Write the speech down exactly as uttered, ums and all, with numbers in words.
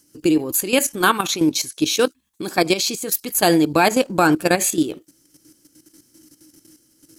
перевод средств на мошеннический счет, находящийся в специальной базе Банка России.